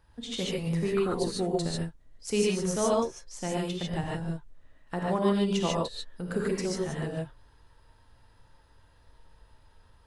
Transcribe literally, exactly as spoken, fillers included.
Chicken in three quarts of water, season with salt, sage and pepper. Add one onion chopped and cook until tender.